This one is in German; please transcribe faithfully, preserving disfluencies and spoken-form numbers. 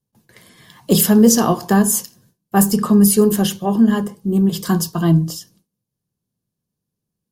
Ich vermisse auch das, was die Kommission versprochen hat, nämlich Transparenz.